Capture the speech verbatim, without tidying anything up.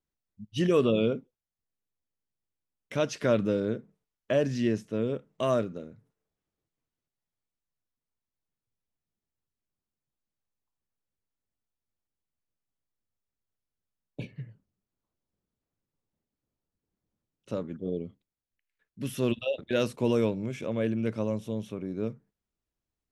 Cilo Dağı, Kaçkar Dağı, Erciyes Dağı, Ağrı Dağı. Tabii doğru. Bu soru da biraz kolay olmuş ama elimde kalan son soruydu.